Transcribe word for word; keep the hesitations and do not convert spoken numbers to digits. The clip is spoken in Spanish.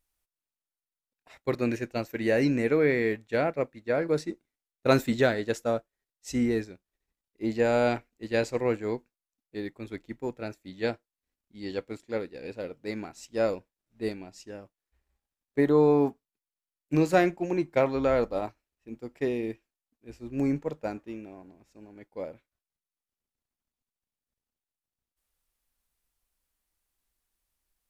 por donde se transfería dinero, eh, ya, Rappi, algo así. Transfilla, ella estaba, sí, eso. Ella, ella desarrolló eh, con su equipo Transfilla. Y ella, pues claro, ya debe saber demasiado, demasiado. Pero no saben comunicarlo, la verdad. Siento que eso es muy importante y no, no, eso no me cuadra.